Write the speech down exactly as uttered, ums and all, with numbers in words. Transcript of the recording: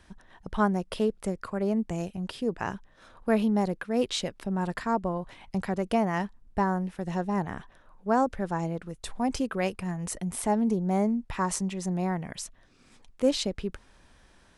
upon the Cape de Corriente in Cuba, where he met a great ship from Maracaibo and Cartagena bound for the Havana, well provided with twenty great guns and seventy men, passengers, and mariners. This ship he